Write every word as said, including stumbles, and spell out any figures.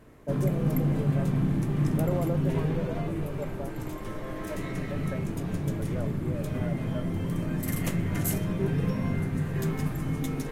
घर वालों से मांगने का नहीं हो सकता। बढ़िया होती है।